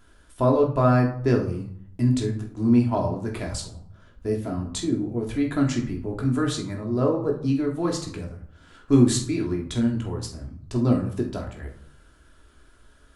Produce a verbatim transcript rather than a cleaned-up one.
Followed by Billy, entered the gloomy hall of the castle. They found two or three country people conversing in a low but eager voice together, who speedily turned towards them to learn if the doctor had